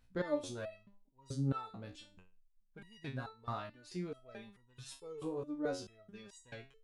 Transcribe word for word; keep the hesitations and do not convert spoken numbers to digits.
Beryl's name was not mentioned, but he did not mind, as he was waiting for the disposal of the residue of the estate.